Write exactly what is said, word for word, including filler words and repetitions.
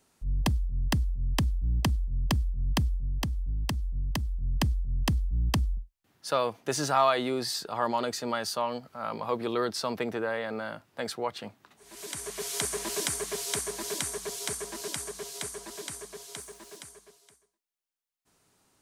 So this is how I use harmonics in my song. Um, I hope you learned something today, and uh, thanks for watching.